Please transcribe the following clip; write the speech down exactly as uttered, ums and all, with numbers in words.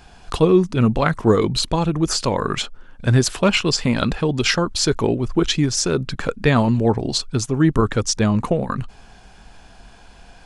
clothed in a black robe spotted with stars, and his fleshless hand held the sharp sickle with which he is said to cut down mortals as the reaper cuts down corn.